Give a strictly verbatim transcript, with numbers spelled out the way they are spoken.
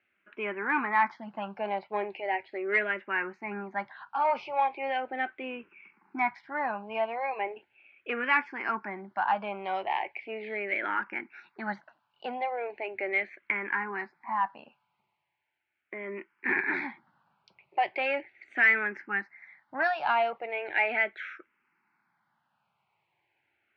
the other room, and actually, thank goodness, one kid actually realized what I was saying. He's like, oh, she wants you to open up the next room, the other room, and it was actually open, but I didn't know that, because usually they lock it. It was in the room, thank goodness, and I was happy. And but Dave's silence was really eye-opening. I had tr-